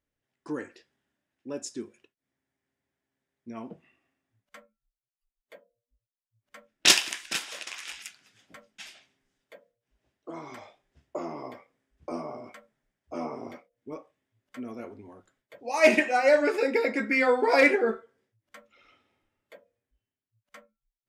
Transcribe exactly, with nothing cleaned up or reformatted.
Great. Let's do it. No. Oh, oh, oh, oh. Well, no, that wouldn't work. Why did I ever think I could be a writer?